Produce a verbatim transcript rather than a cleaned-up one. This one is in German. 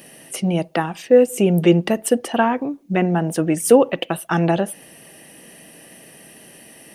Prädestiniert dafür, sie im Winter zu tragen, wenn man sowieso etwas anderes